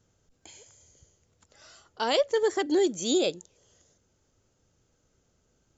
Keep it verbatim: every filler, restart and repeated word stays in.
а это выходной день